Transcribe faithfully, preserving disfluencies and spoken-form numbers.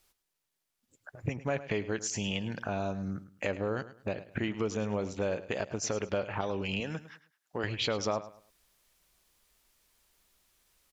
I think my favorite scene um, ever that Creed was in was the, the episode about Halloween where he shows up.